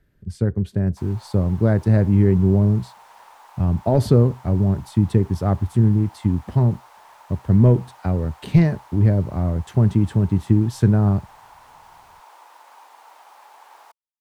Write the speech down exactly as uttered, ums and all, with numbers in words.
circumstances. So I'm glad to have you here in New Orleans. Um, also, I want to take this opportunity to pump or promote our camp. We have our twenty twenty-two Sanaa